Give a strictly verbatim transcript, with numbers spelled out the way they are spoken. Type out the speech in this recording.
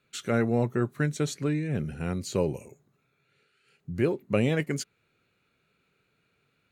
Skywalker, Princess Leia, and Han Solo. Built by Anakin